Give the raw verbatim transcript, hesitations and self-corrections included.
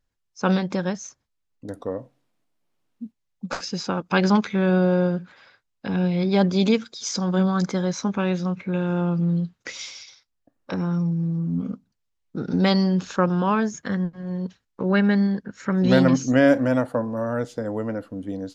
Ça m'intéresse. D'accord. Donc, c'est ça. Par exemple, euh, euh, il y a des livres qui sont vraiment intéressants. Par exemple, euh, euh, Men from Mars and Women from Men, Venus. men, men are from Mars and women are from Venus.